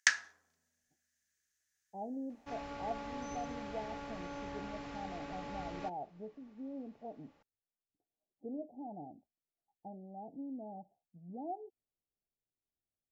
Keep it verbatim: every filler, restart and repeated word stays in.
I need for everybody watching to give me a comment right now. You got, this is really important. Give me a comment and let me know one